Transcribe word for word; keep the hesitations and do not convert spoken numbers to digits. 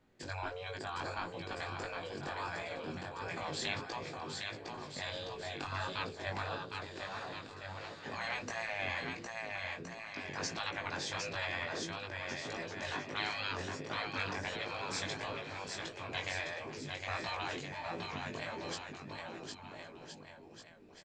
Yo tengo un amigo que trabaja justamente en el tema de, de conciertos, de conciertos, él toda la parte, bueno, la parte, obviamente, obviamente, casi toda la preparación de, de, de, de las pruebas, de las pruebas antes del mismo concierto, hay que, hay que todo hay que, todo hay que,